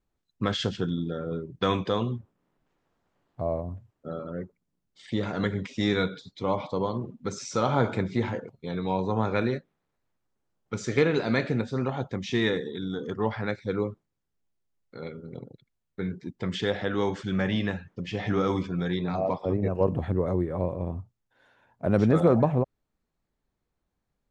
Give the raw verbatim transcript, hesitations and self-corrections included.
اتمشى في الداون تاون. اه. في اماكن كتيره تروح طبعا، بس الصراحه كان في حق يعني معظمها غاليه. بس غير الاماكن نفسها اللي نروح التمشيه، ال- الروح هناك حلوه. آه، التمشيه حلوه، وفي المارينا التمشيه حلوه قوي، في المارينا على اه البحر المارينا كده. برضو حلو قوي، اه اه. انا ف بالنسبه للبحر